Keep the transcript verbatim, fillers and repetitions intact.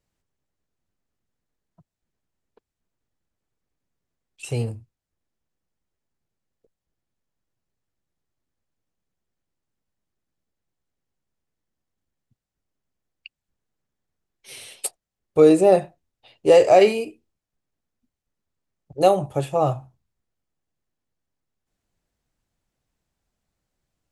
Sim. Pois é. E aí, aí- não, pode falar.